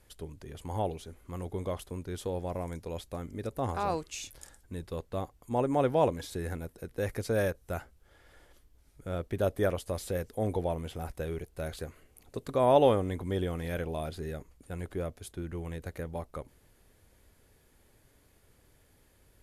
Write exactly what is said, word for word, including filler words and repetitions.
tuntia, jos mä halusin. Mä nukuin kaksi tuntia sohvaan ravintolassa tai mitä tahansa. Ouch. Niin tota, mä olin, mä olin valmis siihen, että et ehkä se, että ö, pitää tiedostaa se, että onko valmis lähteä yrittäjäksi. Ja totta kai aloja on niinku miljoonia erilaisia ja, ja nykyään pystyy duunia tekemään vaikka